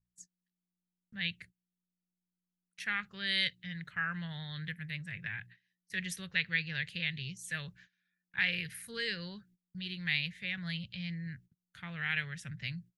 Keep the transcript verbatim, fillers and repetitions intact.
like chocolate and caramel and different things like that. So it just looked like regular candy. So I flew, meeting my family in Colorado or something,